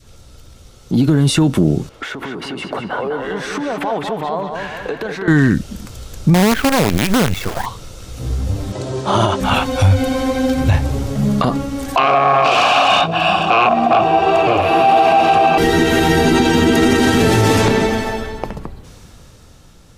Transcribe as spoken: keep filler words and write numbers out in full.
一个人修补是否有些许困难？呃，书院罚我修房，呃，但是你没说让我一个人修啊？啊啊！来，啊啊啊啊！